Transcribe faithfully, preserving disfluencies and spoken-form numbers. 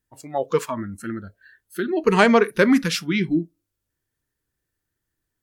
مفهوم موقفها من الفيلم ده. فيلم اوبنهايمر تم تشويهه